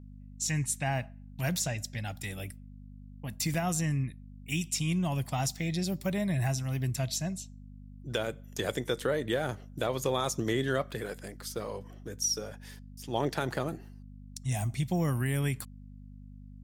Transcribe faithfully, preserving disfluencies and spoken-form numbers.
since that website's been updated. Like, what, two thousand eighteen, all the class pages were put in and it hasn't really been touched since? That yeah, I think that's right. Yeah, that was the last major update, I think. So it's uh, it's a long time coming. Yeah, and people were really